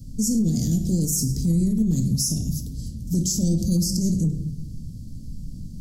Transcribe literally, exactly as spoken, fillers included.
reason why Apple is superior to Microsoft. The troll posted in